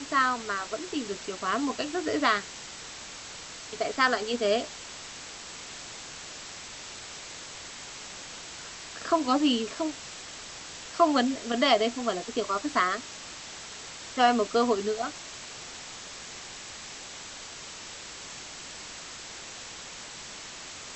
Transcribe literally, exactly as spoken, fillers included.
sao mà vẫn tìm được chìa khóa một cách rất dễ dàng. Thì tại sao lại như thế? Không có gì, không không vấn vấn đề ở đây không phải là cái chìa khóa phát sáng. Cho em một cơ hội nữa.